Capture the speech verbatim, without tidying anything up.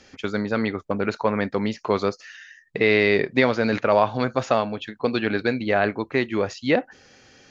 muchos de mis amigos cuando les comento mis cosas, eh, digamos, en el trabajo me pasaba mucho que cuando yo les vendía algo que yo hacía,